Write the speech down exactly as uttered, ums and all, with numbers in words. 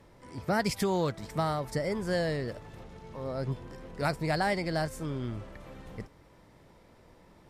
Ich war nicht tot. Ich war auf der Insel. Und du hast mich alleine gelassen.